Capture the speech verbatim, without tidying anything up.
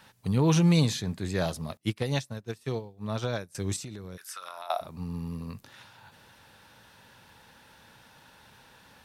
у него уже меньше энтузиазма. И, конечно, это все умножается и усиливается